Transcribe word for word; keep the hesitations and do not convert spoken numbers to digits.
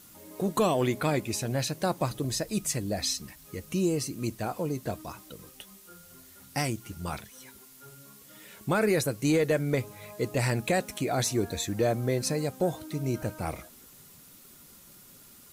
Kuka oli kaikissa näissä tapahtumissa itse läsnä ja tiesi, mitä oli tapahtunut? Äiti Maria. Mariasta tiedämme, että hän kätki asioita sydämeensä ja pohti niitä tarkkaan.